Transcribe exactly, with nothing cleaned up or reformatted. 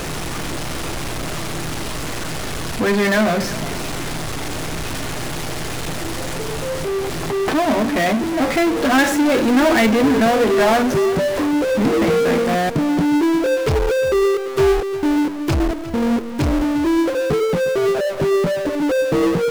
Where's your nose? Oh, okay. Okay, I see it. You know, I didn't know that dogs do things like that.